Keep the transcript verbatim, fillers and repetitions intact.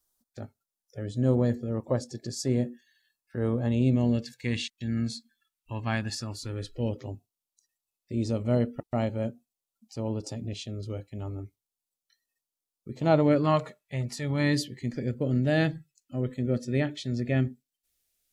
So there is no way for the requester to see it through any email notifications or via the self-service portal. These are very private to all the technicians working on them. We can add a work log in two ways. We can click the button there, or we can go to the actions again